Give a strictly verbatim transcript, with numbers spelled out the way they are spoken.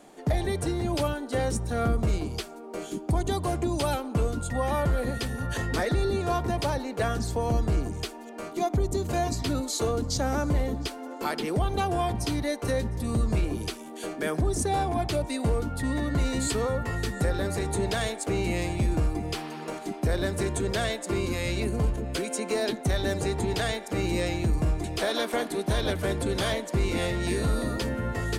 Anything you want, just tell me. Kojo go do am, don't worry. My lily of the valley dance for me. Your pretty face looks so charming. I dey wonder what you dey take to me. Men who say what do be want to me. So tell them say tonight me and you. Tell them say tonight me and you. Pretty girl, tell them say tonight me and you. Tell a friend to tell a friend tonight me and you.